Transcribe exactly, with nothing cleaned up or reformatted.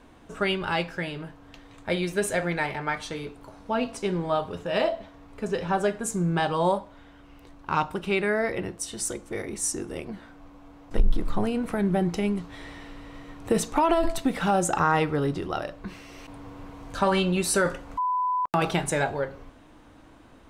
Supreme Eye Cream. I use this every night. I'm actually quite in love with it because it has like this metal applicator and it's just like very soothing. Thank you, Colleen, for inventing this product because I really do love it. Colleen, you served. Oh, I can't say that word.